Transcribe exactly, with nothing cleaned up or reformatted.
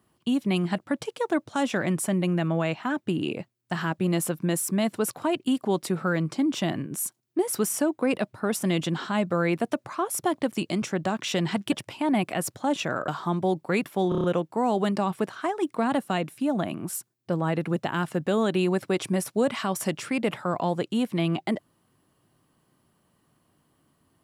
Evening had particular pleasure in sending them away happy. The happiness of Miss Smith was quite equal to her intentions. Miss was so great a personage in Highbury that the prospect of the introduction had given panic as pleasure. The humble, grateful little girl went off with highly gratified feelings, delighted with the affability with which Miss Woodhouse had treated her all the evening, and